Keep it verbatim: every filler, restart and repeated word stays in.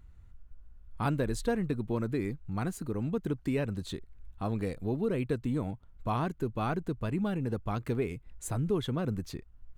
அந்த ரெஸ்டாரண்டுக்கு போனது மனசுக்கு ரொம்ப திருப்தியா இருந்துச்சு. அவங்க ஒவ்வொரு ஐட்டத்தையும் பார்த்து பார்த்து பரிமாறினத பாக்கவே சந்தோஷமா இருந்துச்சு.